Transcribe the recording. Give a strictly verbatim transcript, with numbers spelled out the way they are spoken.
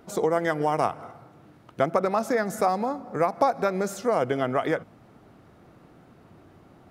seorang yang warak. Dan pada masa yang sama, rapat dan mesra dengan rakyat.